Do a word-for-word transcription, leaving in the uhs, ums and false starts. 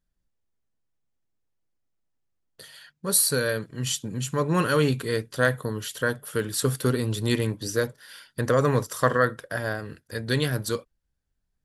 بص، آه، مش مش مضمون قوي تراك ومش تراك في السوفت وير انجينيرنج بالذات. انت بعد ما تتخرج آم، الدنيا هتزق